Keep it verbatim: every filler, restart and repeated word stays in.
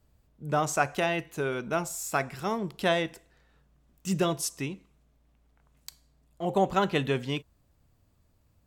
dans sa quête, euh, dans sa grande quête d'identité, on comprend qu'elle devient